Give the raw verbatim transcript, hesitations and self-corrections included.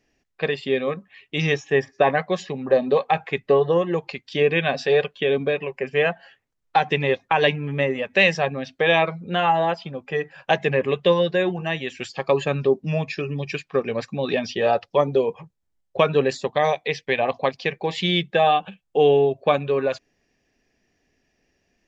crecieron y se, se están acostumbrando a que todo lo que quieren hacer, quieren ver lo que sea, a tener a la inmediatez, a no esperar nada, sino que a tenerlo todo de una y eso está causando muchos, muchos problemas como de ansiedad cuando, cuando les toca esperar cualquier cosita o cuando las